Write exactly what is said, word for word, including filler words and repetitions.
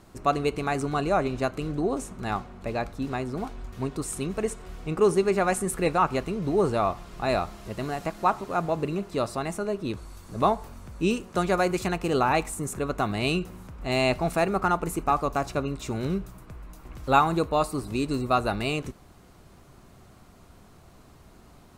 Vocês podem ver, tem mais uma ali, ó. A gente já tem duas, né, ó. Vou pegar aqui mais uma. Muito simples. Inclusive, já vai se inscrever, ó. Aqui já tem duas, ó. Aí, ó. Já temos até quatro abobrinhas aqui, ó. Só nessa daqui, tá bom? E, então já vai deixando aquele like, se inscreva também. É, confere meu canal principal, que é o Tática vinte e um. Lá onde eu posto os vídeos de vazamento.